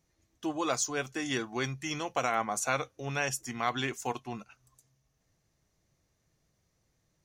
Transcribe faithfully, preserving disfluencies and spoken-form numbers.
Tuvo la suerte y el buen tino para amasar una estimable fortuna.